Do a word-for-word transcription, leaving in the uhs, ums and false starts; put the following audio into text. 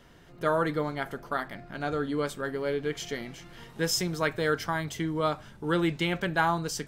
They're already going after Kraken, another U S regulated exchange. This seems like they are trying to uh, really dampen down the